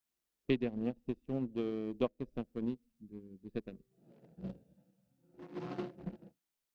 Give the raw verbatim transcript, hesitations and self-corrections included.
et dernière session d'orchestre symphonique de, de cette année.